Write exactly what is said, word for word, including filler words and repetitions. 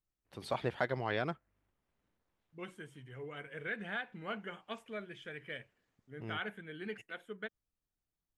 تنصحني في حاجة معينة؟ بص يا سيدي، هو الريد هات موجه اصلا للشركات، لان انت مم. عارف ان اللينكس نفسه